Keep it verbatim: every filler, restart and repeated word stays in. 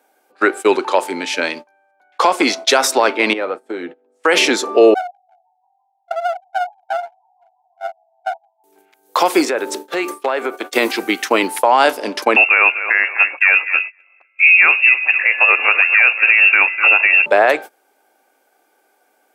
drip filter coffee machine. Coffee's just like any other food. Fresh as all. Coffee's at its peak flavour potential between five and twenty. Bag.